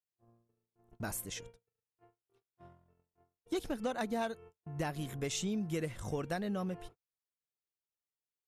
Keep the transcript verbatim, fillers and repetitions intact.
بسته شد. یک مقدار اگر دقیق بشیم گره خوردن نام پی...